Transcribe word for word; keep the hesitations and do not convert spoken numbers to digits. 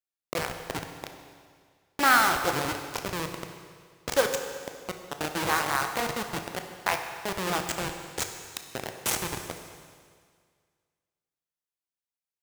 那我们是设计一样啊，但是你在一定要注意。